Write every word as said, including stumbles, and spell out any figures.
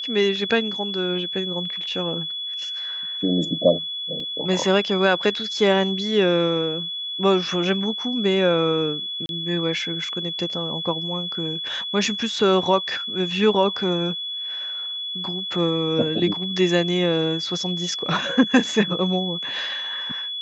mais j'ai pas une grande, euh, j'ai pas une grande culture. euh. C'est musical. Euh, Mais c'est D'accord. vrai que ouais, après tout ce qui est R and B, euh, moi je- j'aime beaucoup, mais euh, mais ouais, je, je connais peut-être un- encore moins que. Moi, je suis plus euh, rock, euh, vieux rock, euh, groupe, euh, les groupes des années euh, soixante-dix quoi. C'est vraiment.